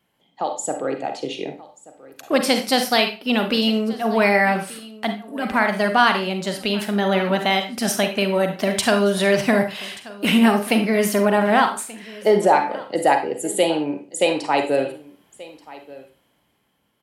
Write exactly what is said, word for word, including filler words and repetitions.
help separate that tissue. Which is just like, you know, being aware of a, a part of their body and just being familiar with it, just like they would their toes or their, you know, fingers or whatever else. Exactly, exactly. It's the same same type of same type of